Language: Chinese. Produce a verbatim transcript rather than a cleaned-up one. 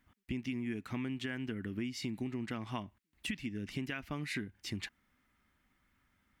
并订阅 Common Gender 的微信公众账号，具体的添加方式请查。